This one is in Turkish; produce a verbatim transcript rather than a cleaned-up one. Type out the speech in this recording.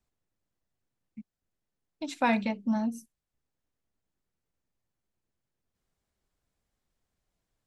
Hiç fark etmez.